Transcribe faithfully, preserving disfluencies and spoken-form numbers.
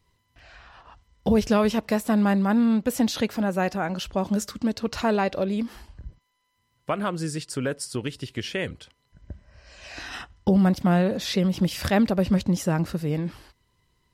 Oh, ich glaube, ich habe gestern meinen Mann ein bisschen schräg von der Seite angesprochen. Es tut mir total leid, Olli. Wann haben Sie sich zuletzt so richtig geschämt? Oh, manchmal schäme ich mich fremd, aber ich möchte nicht sagen, für wen.